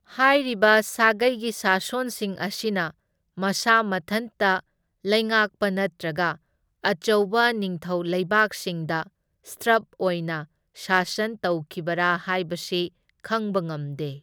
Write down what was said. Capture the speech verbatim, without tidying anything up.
ꯍꯥꯏꯔꯤꯕ ꯁꯥꯒꯩꯒꯤ ꯁꯥꯁꯣꯟꯁꯤꯡ ꯑꯁꯤꯅ ꯃꯁꯥ ꯃꯊꯟꯇ ꯂꯩꯉꯥꯛꯄ ꯅꯠꯇ꯭ꯔꯒ ꯑꯆꯧꯕ ꯅꯤꯡꯊꯧ ꯂꯩꯕꯥꯛꯁꯤꯡꯗ ꯁꯇ꯭ꯔꯞ ꯑꯣꯏꯅ ꯁꯥꯁꯟ ꯇꯧꯈꯤꯕꯔꯥ ꯍꯥꯏꯕꯁꯤ ꯈꯪꯕ ꯉꯝꯗꯦ꯫